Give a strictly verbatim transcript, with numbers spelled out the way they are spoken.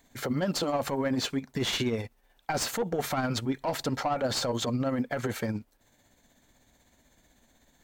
for Mental Health Awareness Week this year. As football fans, we often pride ourselves on knowing everything.